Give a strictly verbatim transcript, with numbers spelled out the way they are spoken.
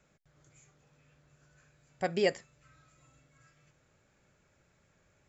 побед